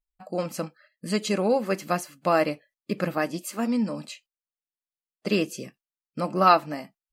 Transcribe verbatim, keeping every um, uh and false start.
незнакомцам, зачаровывать вас в баре и проводить с вами ночь. Третье, но главное,